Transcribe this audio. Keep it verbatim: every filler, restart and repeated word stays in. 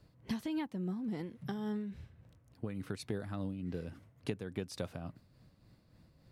Nothing at the moment. Um, Waiting for Spirit Halloween to get their good stuff out.